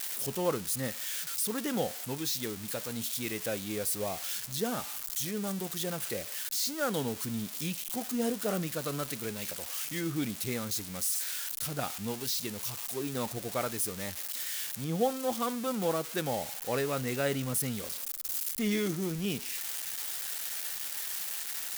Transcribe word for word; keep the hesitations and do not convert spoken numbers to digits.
断るんですね。それでも信繁を味方に引き入れた家康は、じゃあじゅうまんごくじゃなくて信濃の国一国やるから味方になってくれないかというふうに提案してきます。ただ信繁のかっこいいのはここからですよね。日本の半分もらっても俺は寝返りませんよっていうふうに